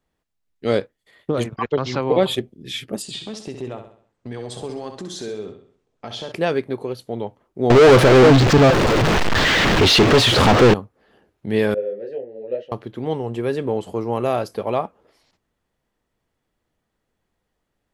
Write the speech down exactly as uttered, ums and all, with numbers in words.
Ouais. Et Ouais, je il me voulait rappelle rien d'une fois, je savoir. sais, je sais pas si, je sais pas si t'étais là, mais on se rejoint tous euh, à Châtelet avec nos correspondants. Ou en gros, on va faire les j'étais là. Et je sais pas si tu te rappelles. Mais euh, vas-y, on lâche un peu tout le monde, on dit vas-y, bah, on se rejoint là à cette heure-là.